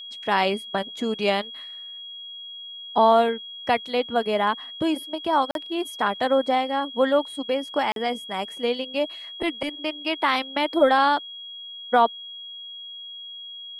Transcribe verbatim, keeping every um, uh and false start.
Fries, Manchurian और cutlet वगैरह। तो इसमें क्या होगा कि ये स्टार्टर हो जाएगा, वो लोग सुबह इसको एज अ स्नैक्स ले लेंगे। फिर दिन दिन के टाइम में थोड़ा